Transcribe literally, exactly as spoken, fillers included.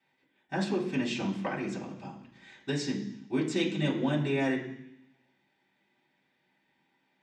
That's what Finish Strong Friday is all about. Listen, we're taking it one day at a